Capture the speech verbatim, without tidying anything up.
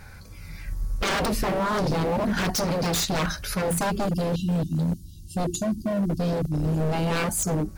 Beide Familien hatten in der Schlacht vor Sekigahara für Tupou-Rewa Ieyasu